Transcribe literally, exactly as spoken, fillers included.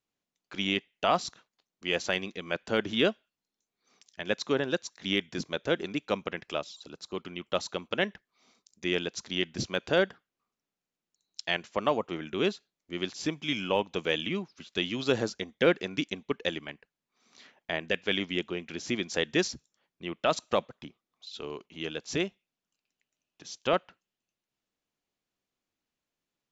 create task. We are assigning a method here. And let's go ahead and let's create this method in the component class. So let's go to new task component. There, let's create this method. And for now, what we will do is we will simply log the value which the user has entered in the input element. And that value we are going to receive inside this new task property. So here, let's say this dot